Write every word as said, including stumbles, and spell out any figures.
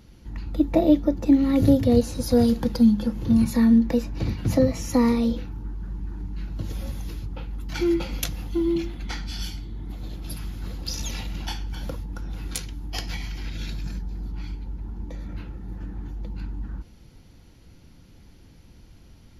Kita ikutin lagi guys sesuai petunjuknya sampai selesai. Hmm, hmm.